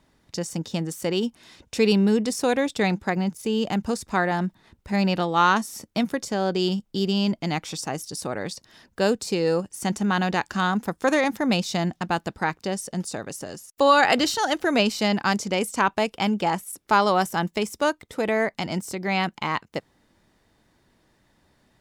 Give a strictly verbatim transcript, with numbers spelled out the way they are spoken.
just in Kansas City, treating mood disorders during pregnancy and postpartum, perinatal loss, infertility, eating, and exercise disorders. Go to sentimano dot com for further information about the practice and services. For additional information on today's topic and guests, follow us on Facebook, Twitter, and Instagram at Fit.